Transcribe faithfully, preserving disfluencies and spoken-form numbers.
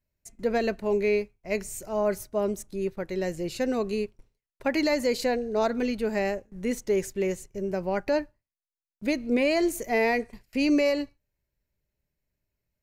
Develop होंगे, eggs और sperms की फर्टिलाइजेशन होगी। फर्टिलाइजेशन नॉर्मली जो है this takes place in the water with mails and female